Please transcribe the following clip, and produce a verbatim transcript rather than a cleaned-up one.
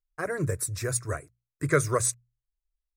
pattern that's just right. Because Rust